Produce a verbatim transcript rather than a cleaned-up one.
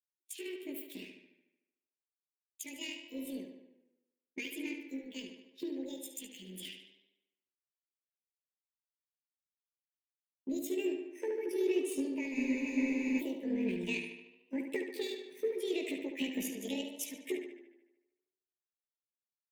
차르코스카. 저자 이진우. 마지막 인간, 행복에 집착하는 자. 니체는 허무주의를 진단할 뿐만 아니라 어떻게 허무주의를 극복할 것인지를 적극